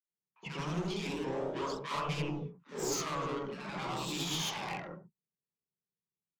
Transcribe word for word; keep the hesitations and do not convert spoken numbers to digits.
John Hill was born in South Derbyshire.